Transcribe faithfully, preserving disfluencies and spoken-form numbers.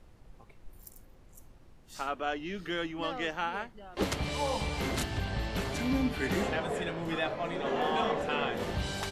Okay. How about you, girl? You want to no, get high? No, no. Oh. Too pretty. I haven't seen a movie that funny in a long time.